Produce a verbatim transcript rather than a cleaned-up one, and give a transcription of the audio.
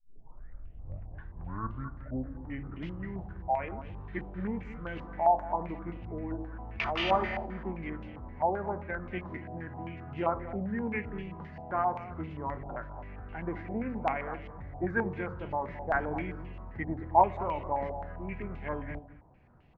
Cook in reused oil. Its meat smells off or looking old. Avoid eating it. However tempting it may be, your immunity starts in your gut. And a clean diet isn't just about calories, it is also about eating healthy,